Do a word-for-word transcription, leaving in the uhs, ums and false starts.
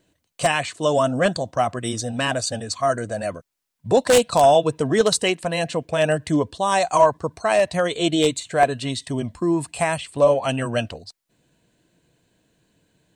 Cash flow on rental properties in Madison is harder than ever. Book a call with the Real Estate Financial Planner to apply our proprietary eighty-eight strategies to improve cash flow on your rentals.